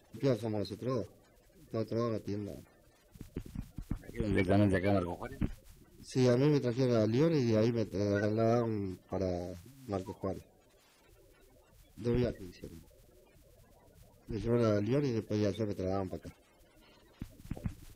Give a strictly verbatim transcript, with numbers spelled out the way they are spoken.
Piazza ma si trova, può trovare la tienda. ¿De qué de qué marco Juárez? Sí, a mí me trajeron a Lyon y de ahí me trasladaron para Marco Juárez. Dos viajes hicieron. Me llevaron a Lyon y después ya se me trasladaron para acá.